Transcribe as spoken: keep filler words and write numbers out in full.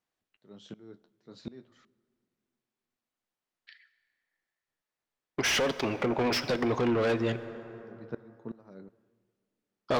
ترانسليت ترانسليتور. مش شرط، ممكن يكون مش مترجم لكل اللغات يعني. بيترجم كل حاجة. اه